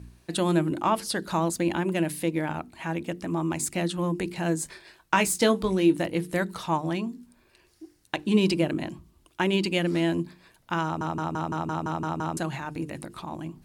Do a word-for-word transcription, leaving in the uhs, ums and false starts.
And if an officer calls me, I'm going to figure out how to get them on my schedule, because I still believe that if they're calling, you need to get them in. I need to get them in. Um, um, um, um, um, um, I'm so happy that they're calling.